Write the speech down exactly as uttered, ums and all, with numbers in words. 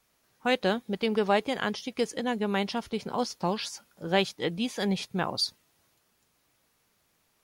Heute, mit dem gewaltigen Anstieg des innergemeinschaftlichen Austauschs, reicht dies nicht mehr aus.